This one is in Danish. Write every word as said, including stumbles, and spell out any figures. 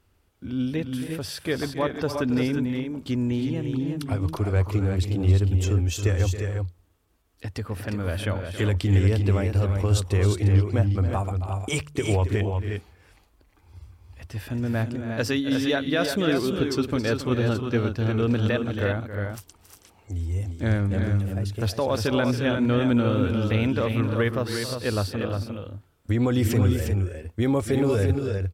lidt forskelligt. What does the name Guinea mean? Ej, hvor kunne det være, King, hvis Guinea, det betød mysterium? Ja, det kunne fandme være sjovt. Eller Guinea, det var en, der havde prøvet at stave Enigma, men bare var ægte ordblind. Ja, det er fandme mærkeligt. Altså, jeg, jeg smed jo ud på et tidspunkt, jeg troede, det havde, det, var, det havde noget med land at gøre. Yeah. Øhm, Jamen, der står også et eller andet her, noget med noget Land of Rivers, eller sådan noget. Vi må lige finde ud af det. Vi må finde ud af det.